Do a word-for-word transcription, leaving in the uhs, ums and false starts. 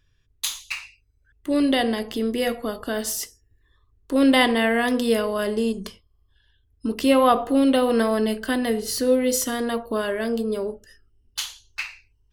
Punda anakimbia kwa kasi. Punda ana rangi ya waridi. Mkia wa punda unaonekana vizuri sana kwa rangi nyeupe.